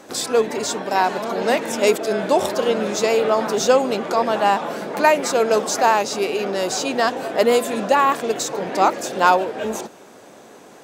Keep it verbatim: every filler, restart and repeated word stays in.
Gesloten is op Brabant Connect, heeft een dochter in Nieuw-Zeeland, een zoon in Canada, kleinzoon loopt stage in China en heeft nu dagelijks contact. Nou, hoeft